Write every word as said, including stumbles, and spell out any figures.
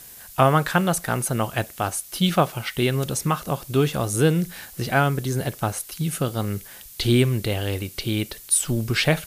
Aber man kann das Ganze noch etwas tiefer verstehen und es macht auch durchaus Sinn, sich einmal mit diesen etwas tieferen Themen der Realität zu beschäftigen.